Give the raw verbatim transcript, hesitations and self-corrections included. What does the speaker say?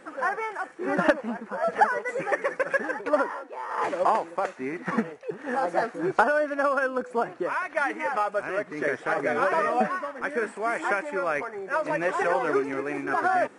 I've been up here. Look. Oh, fuck, dude. I don't even know what it looks like yet. I got hit by a bunch of ricochet shots. I could have sworn I shot you, like, in this shoulder when you were leaning up against.